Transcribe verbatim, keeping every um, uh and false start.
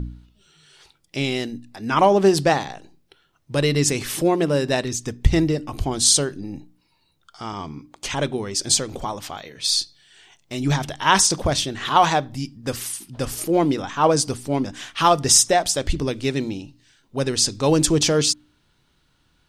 And not all of it is bad, but it is a formula that is dependent upon certain um, categories and certain qualifiers. And you have to ask the question, how have the, the, the formula, how is the formula, how have the steps that people are giving me, whether it's to go into a church,